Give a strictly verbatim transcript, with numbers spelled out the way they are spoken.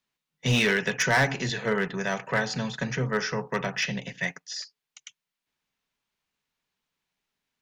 Here the track is heard without Krasno's controversial production effects.